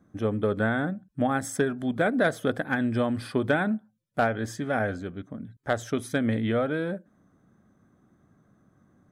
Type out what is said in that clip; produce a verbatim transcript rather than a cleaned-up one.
انجام دادن، مؤثر بودن در صورت انجام شدن بررسی و ارزیابی کنید. پس شد سه معیار